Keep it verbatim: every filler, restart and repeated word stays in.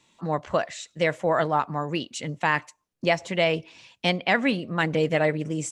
more push, therefore a lot more reach. In fact, yesterday and every Monday that I release